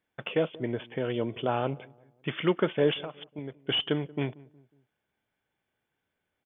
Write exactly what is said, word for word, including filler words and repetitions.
Verkehrsministerium plant, die Fluggesellschaften mit bestimmten